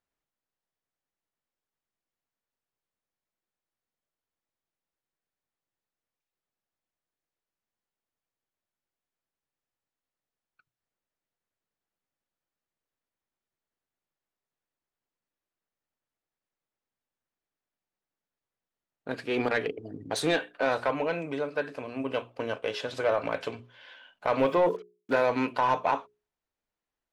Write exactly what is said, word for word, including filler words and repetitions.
Nanti kayak gimana kayak gimana? Maksudnya eh, kamu kan bilang tadi temenmu punya punya passion segala macem. Kamu tuh dalam tahap apa?